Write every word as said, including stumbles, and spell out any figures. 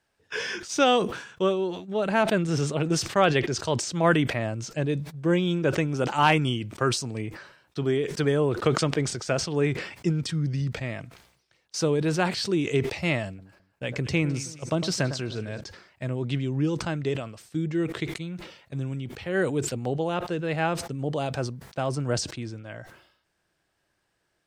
So well, what happens is or this project is called Smarty Pans, and it's bringing the things that I need personally to be to be able to cook something successfully into the pan. So it is actually a pan that contains a bunch of sensors in it, and it will give you real-time data on the food you're cooking. And then when you pair it with the mobile app that they have, the mobile app has a thousand recipes in there.